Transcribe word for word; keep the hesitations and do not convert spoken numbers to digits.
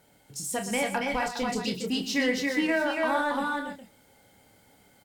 to submit a question to be featured here on